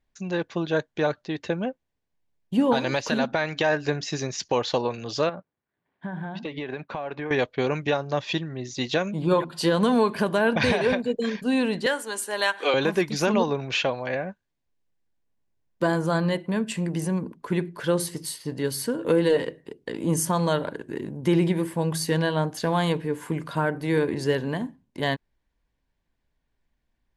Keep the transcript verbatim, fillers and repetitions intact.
Aslında yapılacak bir aktivite mi? Hani Yo, mesela kulüp. ben geldim sizin spor salonunuza. Hı hı. İşte girdim kardiyo yapıyorum. Bir yandan film mi izleyeceğim? Yok canım, o kadar değil. Önceden duyuracağız mesela Öyle de hafta güzel sonu. olurmuş ama ya. Ben zannetmiyorum, çünkü bizim kulüp CrossFit stüdyosu. Öyle e, insanlar e, deli gibi fonksiyonel antrenman yapıyor full kardiyo üzerine. Yani